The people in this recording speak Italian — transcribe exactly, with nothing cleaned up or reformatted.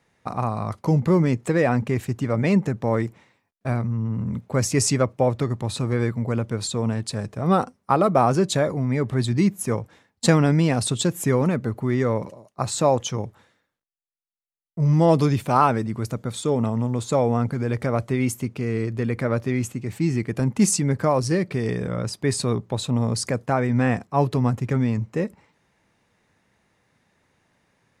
a compromettere anche effettivamente poi um, qualsiasi rapporto che posso avere con quella persona, eccetera. Ma alla base c'è un mio pregiudizio, c'è una mia associazione per cui io associo un modo di fare di questa persona, o non lo so, o anche delle caratteristiche, delle caratteristiche fisiche, tantissime cose che uh, spesso possono scattare in me automaticamente.